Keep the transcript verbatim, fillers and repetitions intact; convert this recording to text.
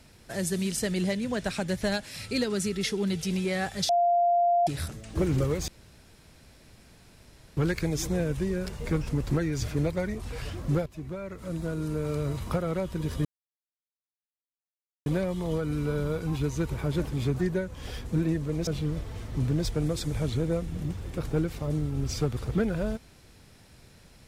الزميل سامي الهاني وتحدث إلى وزير الشؤون الدينية الشيخ. كل المواسم، ولكن السنة هذه كانت متميزة في نظري باعتبار أن القرارات اللي خذيناهم والإنجازات الحاجات الجديدة اللي بالنسبة بالنسبة لموسم الحج هذا تختلف عن السابقة، منها